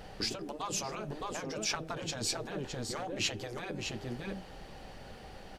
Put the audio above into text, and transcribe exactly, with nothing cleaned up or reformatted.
Bundan sonra mevcut şartlar içerisinde yoğun bir şekilde bir şekilde